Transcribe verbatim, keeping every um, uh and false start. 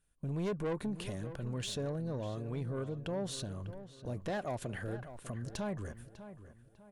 When we had broken camp and were sailing along, we heard a dull sound, like that often heard from the tide rip.